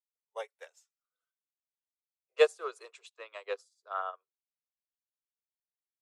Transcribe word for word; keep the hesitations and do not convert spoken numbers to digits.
like this. I guess it was interesting, I guess, um,